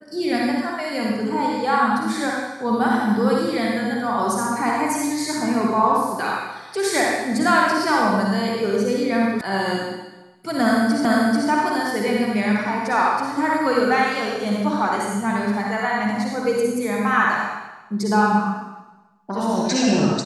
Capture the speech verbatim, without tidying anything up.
艺人跟他们有点不太一样，就是我们很多艺人的那种偶像派，他其实是很有包袱的。就是你知道，就像我们的有一些艺人，呃，不能就能就是他不能随便跟别人拍照，就是他如果有万一有一点不好的形象流传在外面，他是会被经纪人骂的，你知道吗？哦，这样。